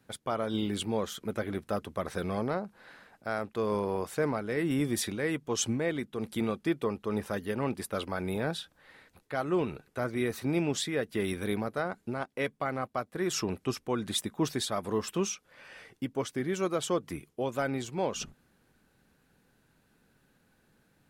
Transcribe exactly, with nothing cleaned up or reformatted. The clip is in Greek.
παραλληλισμός με τα γρυπτά του Παρθενώνα. Το θέμα λέει, η είδηση λέει πως μέλη των κοινοτήτων των Ιθαγενών της Τασμανίας καλούν τα διεθνή μουσεία και ιδρύματα να επαναπατρίσουν τους πολιτιστικούς θησαυρούς τους, υποστηρίζοντας ότι ο δανεισμός